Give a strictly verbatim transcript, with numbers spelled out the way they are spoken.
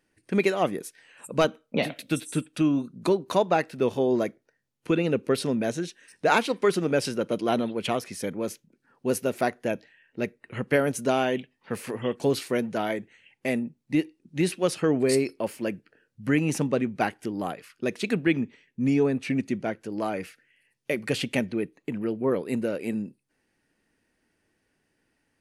to make it obvious. But yeah. to, to, to go call back to the whole, like, putting in a personal message, the actual personal message that, that Lana Wachowski said was was the fact that, like, her parents died, her her close friend died, and th- this was her way of, like, bringing somebody back to life. Like, she could bring Neo and Trinity back to life because she can't do it in real world, in the in